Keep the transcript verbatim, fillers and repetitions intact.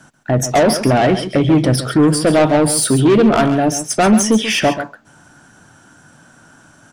Als Ausgleich erhielt das Kloster daraus zu jedem Anlass zwanzig Schock.